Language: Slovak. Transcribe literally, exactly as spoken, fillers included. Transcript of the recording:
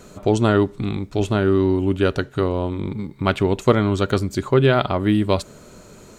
Poznajú, poznajú ľudia tak Maťu otvorenú, zákazníci chodia a vy vlastne